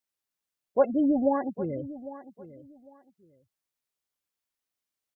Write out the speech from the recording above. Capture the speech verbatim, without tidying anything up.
What do you want here? What do you want here? What do you want here?